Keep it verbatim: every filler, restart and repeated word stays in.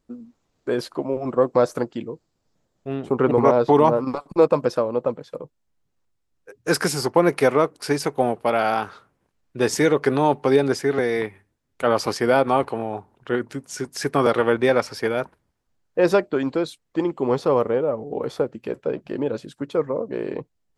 Es como un rock más tranquilo. Es Un, un un ritmo rock más, más- puro. no, no tan pesado, no tan pesado. Es que se supone que rock se hizo como para decir lo que no podían decirle a la sociedad, ¿no? Como re- si- signo de rebeldía a la sociedad. Exacto, y entonces tienen como esa barrera o esa etiqueta de que, mira, si escuchas rock, eh,